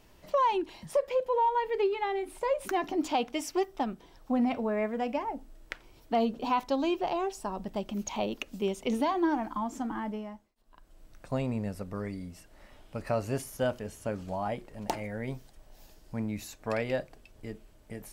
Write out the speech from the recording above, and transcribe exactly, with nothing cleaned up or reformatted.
plane. So people all over the United States now can take this with them when they, wherever they go. They have to leave the aerosol, but they can take this. Is that not an awesome idea? Cleaning is a breeze because this stuff is so light and airy. When you spray it, it it's